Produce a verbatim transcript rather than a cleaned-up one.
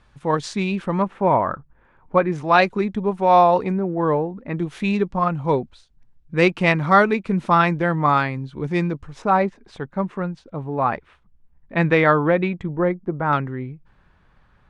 foresee from afar what is likely to befall in the world and to feed upon hopes, they can hardly confine their minds within the precise circumference of life, and they are ready to break the boundary